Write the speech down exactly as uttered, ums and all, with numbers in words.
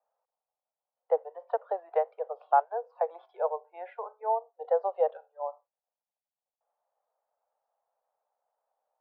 Der Ministerpräsident Ihres Landes verglich die Europäische Union mit der Sowjetunion.